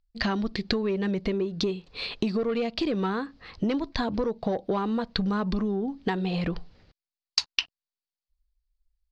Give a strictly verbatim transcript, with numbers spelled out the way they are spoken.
ka mutitu wina mite mingi iguru ria kirima ni mutamburuko wa matu ma blue na meru.